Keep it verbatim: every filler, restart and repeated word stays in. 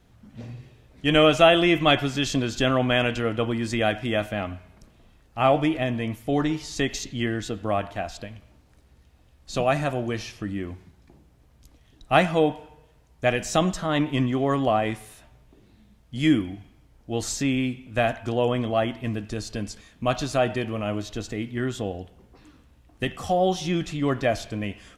You know, as I leave my position as general manager of W Z I P F M, I'll be ending forty-six years of broadcasting. So I have a wish for you. I hope that at some time in your life, you will see that glowing light in the distance, much as I did when I was just eight years old, that calls you to your destiny,